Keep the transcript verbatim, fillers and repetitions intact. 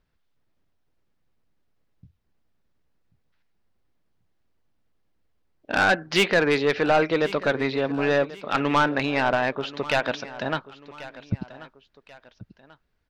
आ, जी कर दीजिए, फिलहाल के लिए तो कर दीजिए। अब मुझे अनुमान नहीं आ रहा है कुछ, तो क्या कर सकते हैं ना।